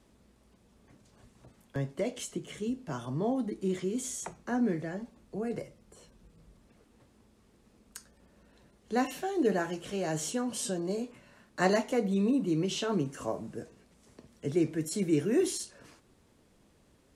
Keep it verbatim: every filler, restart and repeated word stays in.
Un texte écrit par Maude Iris Hamelin-Ouellette. La fin de la récréation sonnait à l'Académie des méchants microbes. Les petits virus